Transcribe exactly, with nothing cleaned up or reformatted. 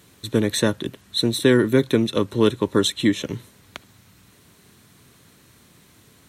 has been accepted, since they are victims of political persecution.